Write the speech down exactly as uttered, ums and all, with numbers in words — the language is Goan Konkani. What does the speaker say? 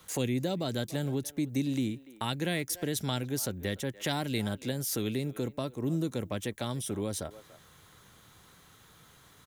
फरीदाबादांतल्यान वचपी दिल्ली, आग्रा एक्सप्रेस मार्ग सद्याच्या चार लेनांतल्यान स लेन करपाक रुंद करपाचें काम सुरू आसा.